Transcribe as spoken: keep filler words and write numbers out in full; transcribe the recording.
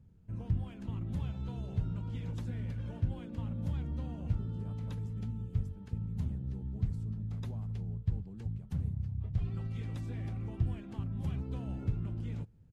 Como el mar muerto, no quiero ser como el mar muerto. Fluye a través de mí este entendimiento, por eso nunca guardo todo lo que aprendo. No quiero ser como el mar muerto, no quiero.